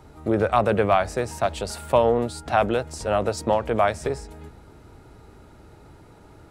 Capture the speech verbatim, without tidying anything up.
with other devices such as phones, tablets and other smart devices.